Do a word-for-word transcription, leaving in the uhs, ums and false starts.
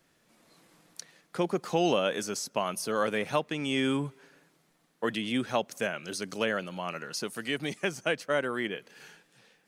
Coca-Cola is a sponsor. Are they helping you, or do you help them? There's a glare in the monitor, so forgive me as I try to read it.